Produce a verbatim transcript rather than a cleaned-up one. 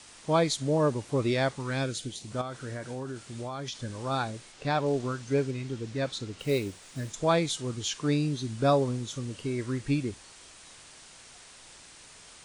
Twice more before the apparatus which the doctor had ordered from Washington arrived, cattle were driven into the depths of the cave, and twice were the screams and bellowings from the cave repeated.